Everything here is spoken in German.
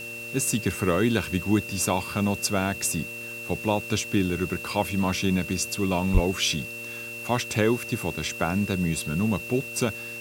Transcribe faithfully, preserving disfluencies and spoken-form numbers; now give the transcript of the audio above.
Es sei erfreulich, wie gute Sachen noch zu Weg sind. Von Plattenspieler über Kaffeemaschinen bis zu Langlaufski. Fast die Hälfte der Spenden müssen wir nur putzen,